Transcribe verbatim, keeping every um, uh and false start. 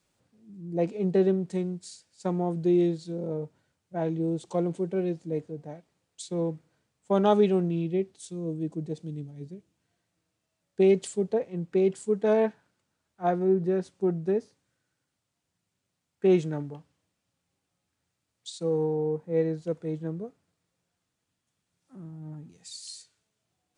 like interim things, some of these uh, values. Column footer is like that. So for now we don't need it, so we could just minimize it. Page footer, in page footer I will just put this page number. So here is the page number. Uh, yes.